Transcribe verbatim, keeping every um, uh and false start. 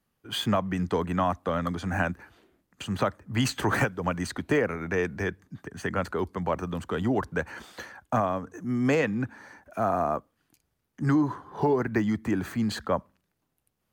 snabbintåg i NATO eller något sånt här. Som sagt, visst tror jag att de har diskuterat det. Det, det, det är ganska uppenbart att de ska ha gjort det. Uh, men uh, nu hör det ju till finska